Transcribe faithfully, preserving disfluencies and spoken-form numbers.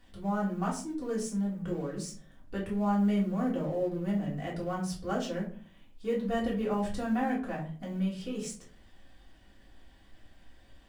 One mustn't listen indoors, but one may murder old women at one's pleasure. You'd better be off to America and make haste.